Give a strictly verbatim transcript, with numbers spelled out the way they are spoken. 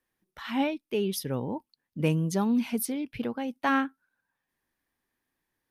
급할 때일수록 냉정해질 필요가 있다.